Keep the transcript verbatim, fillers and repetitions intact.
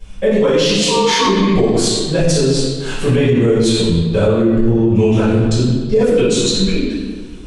Anyway, she saw reading books, letters from Lady Rose from Dalrymple, Northampton. The evidence was complete.